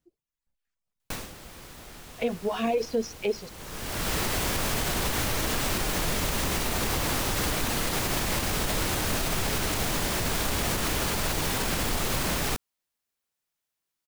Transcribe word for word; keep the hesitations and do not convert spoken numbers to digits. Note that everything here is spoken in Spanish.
Eh, guau, eso es, eso es.